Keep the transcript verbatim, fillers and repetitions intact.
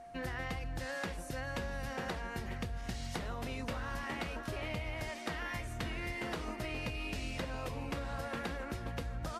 like the sun. Tell me why can't I still be the one? Oh.